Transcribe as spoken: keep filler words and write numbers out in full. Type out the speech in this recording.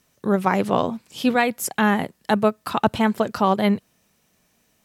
revival. He writes uh, a book, a pamphlet called "An